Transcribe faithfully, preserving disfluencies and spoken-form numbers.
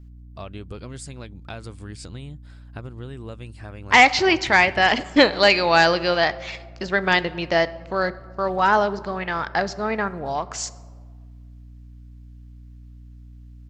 audiobook. I'm just saying, like, as of recently, I've been really loving having, like... I actually tried that, like, a while ago. That just reminded me that for for a while I was going on I was going on walks.